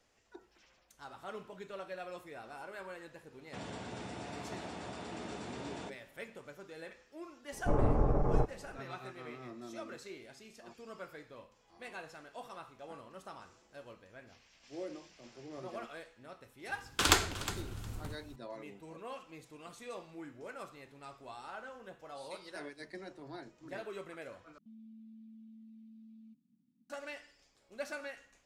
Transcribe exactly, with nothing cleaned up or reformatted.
A bajar un poquito lo que es la velocidad. Ahora voy a poner yo antes que Tuñera. Perfecto, perfecto. Un desarme, un buen desarme va a hacer mi Baby. Sí, hombre, sí, así, turno perfecto. Venga, desarme, hoja mágica, bueno, no está mal el golpe, venga. Bueno, tampoco me No, bueno, eh, ¿no te fías? Sí, acá quitaba algo. Mis turnos, mis turnos han sido muy buenos. Ni un acuar, un esporador. Sí, la verdad es que no estoy mal. Ya le voy yo primero. Un desarme, un desarme.